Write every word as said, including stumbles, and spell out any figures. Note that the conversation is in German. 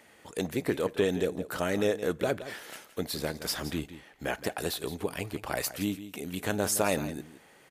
entwickelt, ob der in der Ukraine äh, bleibt. Und Sie sagen, das haben die Märkte alles irgendwo eingepreist. Wie, wie kann das sein?